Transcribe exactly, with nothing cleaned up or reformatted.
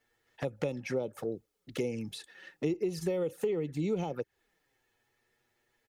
have been dreadful games. Is there a theory? Do you have a